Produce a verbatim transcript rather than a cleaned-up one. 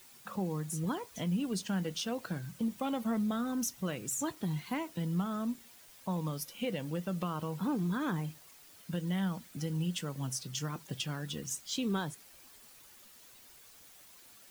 cords. What? And he was trying to choke her in front of her mom's place. What the heck? And Mom almost hit him with a bottle. Oh, my. But now Denitra wants to drop the charges. She must.